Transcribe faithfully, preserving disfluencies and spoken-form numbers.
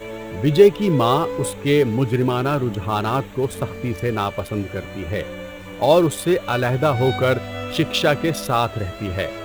विजय की माँ उसके मुजरिमाना रुझानात को सख्ती से नापसंद करती है और उससे अलहदा होकर शिक्षा के साथ रहती है।